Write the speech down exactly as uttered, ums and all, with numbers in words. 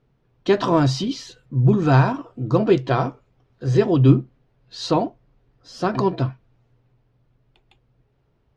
quatre-vingt-six boulevard Gambetta, zéro deux, cent Saint-Quentin